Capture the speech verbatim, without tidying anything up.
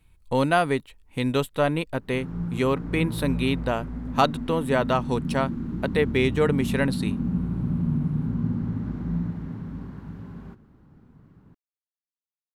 ਉਹਨਾਂ ਵਿਚ ਹਿੰਦੁਸਤਾਨੀ ਅਤੇ ਯੂਰਪੀਨ ਸੰਗੀਤ ਦਾ ਹੱਦ ਤੋਂ ਜ਼ਿਆਦਾ ਹੋਛਾ ਅਤੇ ਬੇਜੋੜ ਮਿਸ਼ਰਣ ਸੀ.